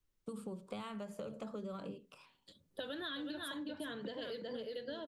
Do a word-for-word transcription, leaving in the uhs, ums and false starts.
شوف وبتاع، بس قلت اخد رأيك. طب انا عندي واحده صاحبتي عندها ابنه كده،